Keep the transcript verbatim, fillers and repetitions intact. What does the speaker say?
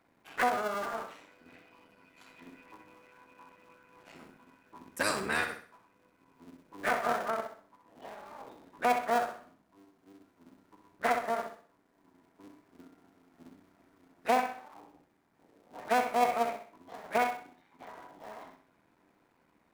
Tell him, man.